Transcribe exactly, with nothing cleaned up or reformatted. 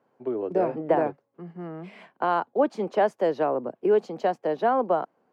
Было, да? Да. да. Угу. А, очень частая жалоба. И очень частая жалоба